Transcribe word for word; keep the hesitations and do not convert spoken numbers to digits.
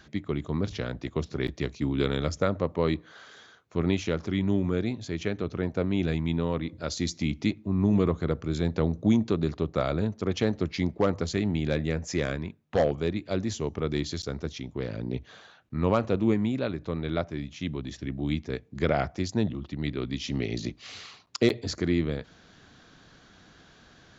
piccoli commercianti costretti a chiudere. La Stampa poi fornisce altri numeri: seicentotrentamila i minori assistiti, un numero che rappresenta un quinto del totale, trecentocinquantaseimila gli anziani poveri al di sopra dei sessantacinque anni, novantaduemila le tonnellate di cibo distribuite gratis negli ultimi dodici mesi. E scrive